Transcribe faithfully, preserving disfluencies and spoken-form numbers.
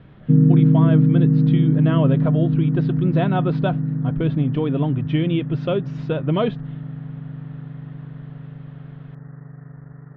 forty-five minutes to an hour. They cover all three disciplines and other stuff. I personally enjoy the longer journey episodes uh, the most.